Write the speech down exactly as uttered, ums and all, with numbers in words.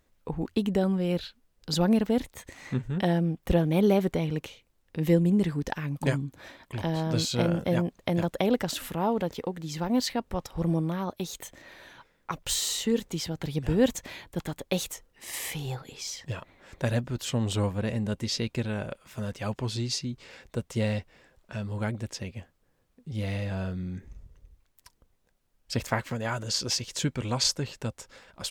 hoe ik dan weer zwanger werd, mm-hmm. um, terwijl mijn lijf het eigenlijk veel minder goed aankon. Ja, klopt. Um, dus, uh, en en, ja, en ja. dat eigenlijk als vrouw, dat je ook die zwangerschap, wat hormonaal echt absurd is wat er gebeurt, ja. dat dat echt veel is. Ja, daar hebben we het soms over. Hè. En dat is zeker uh, vanuit jouw positie, dat jij, um, hoe ga ik dat zeggen? Jij um, zegt vaak van, ja, dat is, dat is echt super lastig, dat als